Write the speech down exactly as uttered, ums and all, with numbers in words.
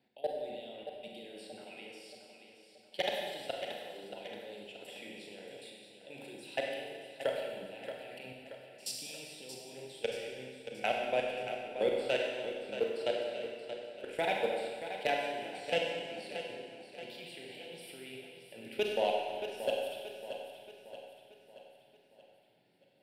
all the way down to beginners and hobbyists. Cast is designed for a wide range of shooting scenarios. It includes hiking, trekking, backpacking, skiing, snowboarding, surfing, mountain biking, roadside, roadside, roadside. For travelers, Capture is essentially simple. It keeps your hands free and the twist lock